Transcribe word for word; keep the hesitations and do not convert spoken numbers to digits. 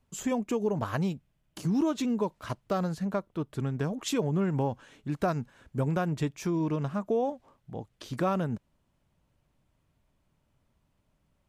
수용 쪽으로 많이 기울어진 것 같다는 생각도 드는데 혹시 오늘 뭐 일단 명단 제출은 하고 뭐 기간은